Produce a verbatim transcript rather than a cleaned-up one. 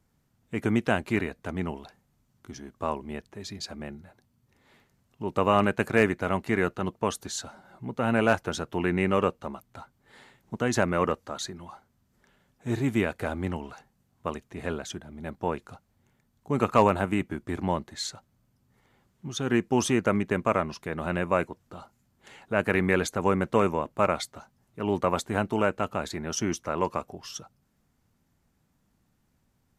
Eikö mitään kirjettä minulle, kysyi Paul mietteisiinsä mennen. Luulta vaan, että Kreivitar on kirjoittanut postissa, mutta hänen lähtönsä tuli niin odottamatta. Mutta isämme odottaa sinua. Ei riviäkään minulle, valitti helläsydäminen poika. Kuinka kauan hän viipyy Pyrmontissa? Se riippuu siitä, miten parannuskeino häneen vaikuttaa. Lääkärin mielestä voimme toivoa parasta, ja luultavasti hän tulee takaisin jo syys- tai lokakuussa.